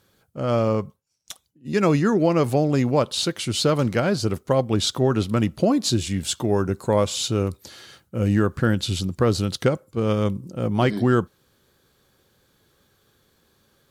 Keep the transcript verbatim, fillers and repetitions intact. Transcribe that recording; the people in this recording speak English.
uh, you know, you're one of only, what, six or seven guys that have probably scored as many points as you've scored across uh, uh, your appearances in the President's Cup. Uh, uh, Mike mm-hmm. Weir.